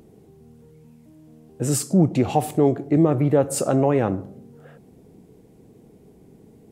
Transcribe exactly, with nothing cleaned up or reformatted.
Es ist gut, die Hoffnung immer wieder zu erneuern.